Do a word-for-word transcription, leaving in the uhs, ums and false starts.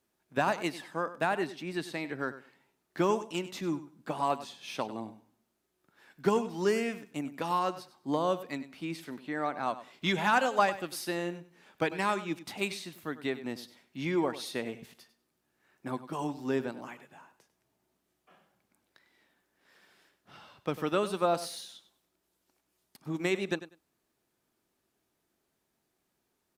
That is her, that is Jesus saying to her, go into God's shalom. Go live in God's love and peace from here on out. You had a life of sin, but now you've tasted forgiveness. You are saved. Now go live in light of that. But for those of us who've maybe been